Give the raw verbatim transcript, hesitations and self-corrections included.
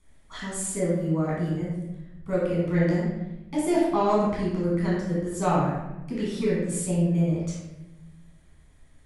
How silly you are, Edith, broke in Brenda, as if all the people who come to the bazaar could be here at the same minute.